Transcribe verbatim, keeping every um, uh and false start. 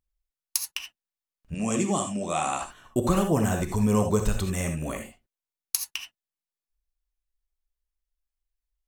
Mweri wa Mugaa ukoragwo na thikũ mĩrongo ĩtatũ na ĩmwe.